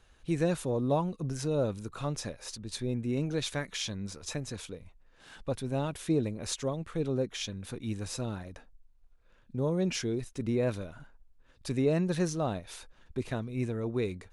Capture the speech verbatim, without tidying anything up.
He therefore long observed the contest between the English factions attentively, but without feeling a strong predilection for either side. Nor in truth did he ever, to the end of his life, become either a Whig